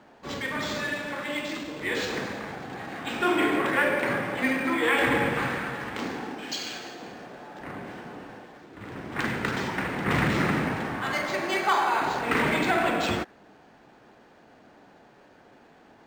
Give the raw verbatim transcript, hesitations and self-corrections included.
Mnie właśnie trochę nie dziwko, wiesz? I to mnie trochę irytuje. Ale czy mnie kochasz? Nie powiedziałem ci.